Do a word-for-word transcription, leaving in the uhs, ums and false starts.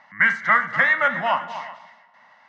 Mister Game and Watch.